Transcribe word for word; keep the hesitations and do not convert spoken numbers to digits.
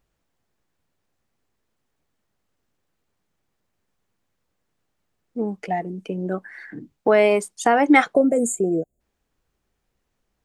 Mm, claro, entiendo. Pues, sabes, me has convencido.